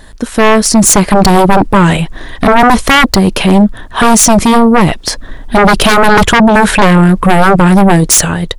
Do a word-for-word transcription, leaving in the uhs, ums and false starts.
The first and second day went by, and when the third day came, Hyacinthia wept, and became a little blue flower growing by the roadside.